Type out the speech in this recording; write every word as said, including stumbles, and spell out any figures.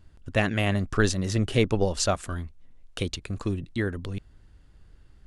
But that man in prison is incapable of suffering, Keita concluded irritably.